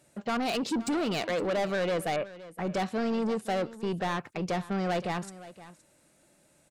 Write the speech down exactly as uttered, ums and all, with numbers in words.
on it and keep doing it, right? Whatever it is, I I definitely need to feedback. I definitely like asking